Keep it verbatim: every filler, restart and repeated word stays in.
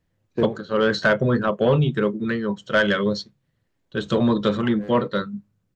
Sí, aunque solo está como en Japón y creo que una en Australia, algo así. Entonces todo como que todo eso lo importan.